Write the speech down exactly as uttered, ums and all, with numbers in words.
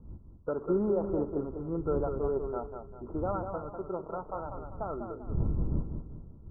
Percibía el estremecimiento de las ovejas y llegaban hasta nosotros ráfagas de sable.